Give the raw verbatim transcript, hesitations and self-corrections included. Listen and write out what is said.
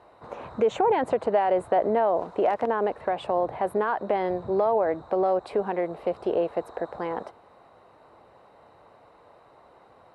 The short answer to that is that no, the economic threshold has not been lowered below two hundred fifty aphids per plant.